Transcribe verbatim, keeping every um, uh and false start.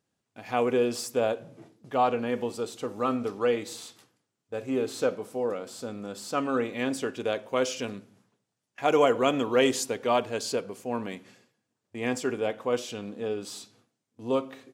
how it is that God enables us to run the race that He has set before us. And the summary answer to that question, how do I run the race that God has set before me? The answer to that question is look